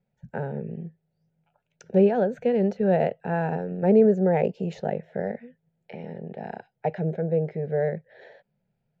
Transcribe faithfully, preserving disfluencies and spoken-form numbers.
Um, but yeah, let's get into it. Um, my name is Mariah Key Schleifer, and uh, I come from Vancouver.